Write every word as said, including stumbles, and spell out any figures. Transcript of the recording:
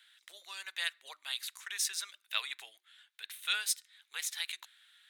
We'll learn about what makes criticism valuable, but first, let's take a